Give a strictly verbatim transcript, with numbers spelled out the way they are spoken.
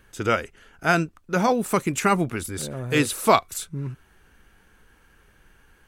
today. And the whole fucking travel business yeah, is fucked. Mm.